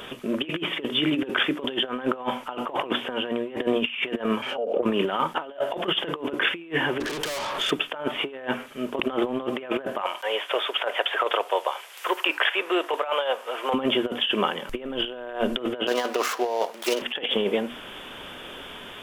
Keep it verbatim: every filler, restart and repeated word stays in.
Biegli stwierdzili we krwi podejrzanego alkohol w stężeniu jeden przecinek siedem promila, ale oprócz tego we krwi wykryto substancję pod nazwą nordiazepam. Jest to substancja psychotropowa. Próbki krwi były pobrane w momencie zatrzymania. Wiemy, że do zdarzenia doszło dzień wcześniej, więc